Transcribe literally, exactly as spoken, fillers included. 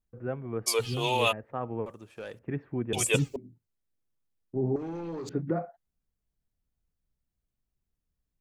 ذنب، بس بس ذنب هو يعني صعب برضه شوية. كريس وود يا اسطى. اوه صدق.